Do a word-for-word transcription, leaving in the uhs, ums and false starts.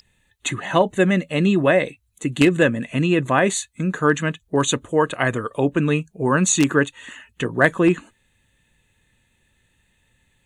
to help them in any way, to give them in any advice, encouragement, or support, either openly or in secret, directly